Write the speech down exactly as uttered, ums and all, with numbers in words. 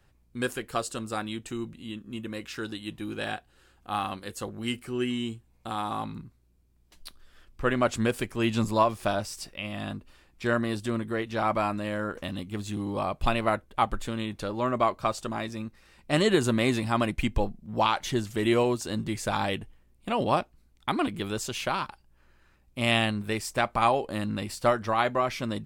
Mythic Customs on YouTube. You need to make sure that you do that. Um, it's a weekly, um, pretty much Mythic Legions Love Fest, and Jeremy is doing a great job on there, and it gives you uh, plenty of opportunity to learn about customizing. And it is amazing how many people watch his videos and decide, you know what, I'm going to give this a shot. And they step out and they start dry brushing, they